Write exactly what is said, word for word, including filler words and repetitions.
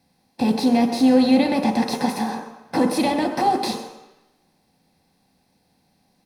敵が気を緩めた時こそこちらの好機。